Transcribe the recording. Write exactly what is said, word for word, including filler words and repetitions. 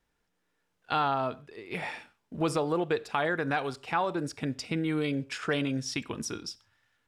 uh, was a little bit tired, and that was Kaladin's continuing training sequences.